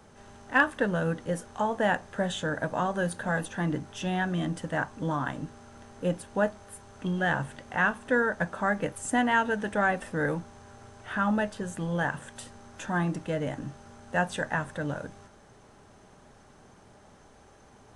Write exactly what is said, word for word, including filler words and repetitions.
Afterload is all that pressure of all those cards trying to jam into that line. It's what's left after a card gets sent out of the drive-through, how much is left trying to get in. That's your afterload.